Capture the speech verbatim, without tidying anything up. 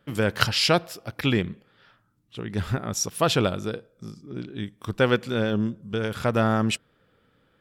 והכחשת אקלים. עכשיו, השפה שלה, זה, היא כותבת באחד המשפטים,